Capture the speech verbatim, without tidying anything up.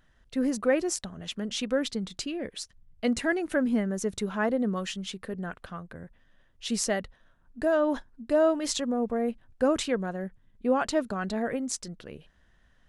To his great astonishment, she burst into tears, and turning from him as if to hide an emotion she could not conquer, she said, "Go, go, Mister Mowbray, go to your mother. You ought to have gone to her instantly."